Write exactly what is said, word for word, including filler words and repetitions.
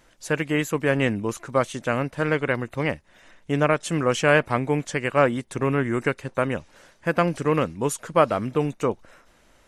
세르게이 소비안인 모스크바 시장은 텔레그램을 통해 이날 아침 러시아의 방공체계가 이 드론을 요격했다며 해당 드론은 모스크바 남동쪽